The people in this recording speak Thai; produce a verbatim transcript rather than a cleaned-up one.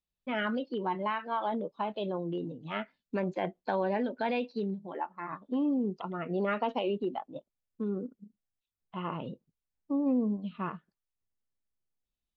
น้ำไม่กี่วันรากงอกแล้วหนูค่อยไปลงดินอย่างเงี้ยมันจะโตแล้วหนูก็ได้กินโหระพาอืมประมาณนี้นะก็ใช้วิธีแบบเนี้ยอืมใช่อืมค่ะ